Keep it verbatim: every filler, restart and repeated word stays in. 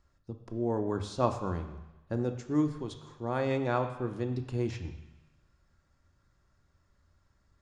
The poor were suffering, and the truth was crying out for vindication.